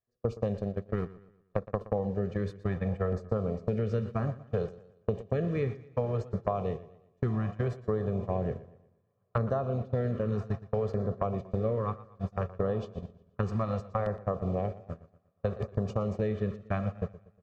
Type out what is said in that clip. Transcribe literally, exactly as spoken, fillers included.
percent in the group that performed reduced breathing during swimming. So there's advantages that when we expose the body to reduced breathing volume, and that in turn then is exposing the body to lower oxygen saturation as well as higher carbon dioxide, that it can translate into benefits